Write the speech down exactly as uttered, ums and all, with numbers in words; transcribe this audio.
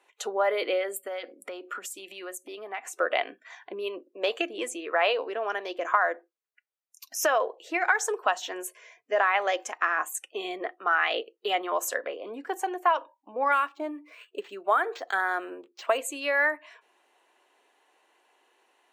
to what it is that they perceive you as being an expert in. I mean, make it easy, right? We don't want to make it hard. So here are some questions that I like to ask in my annual survey. And you could send this out more often if you want, um, twice a year.